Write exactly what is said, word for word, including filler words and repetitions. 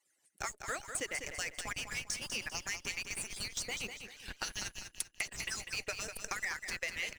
our world today, like twenty nineteen, online dating is a huge thing. Um, and I know we both are active in it.